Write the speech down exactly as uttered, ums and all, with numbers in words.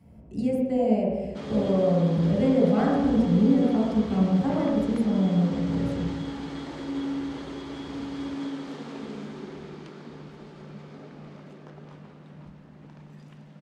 Este uh, relevant pentru mine faptul că am mâncat mai puțin sau mai mult de puțin.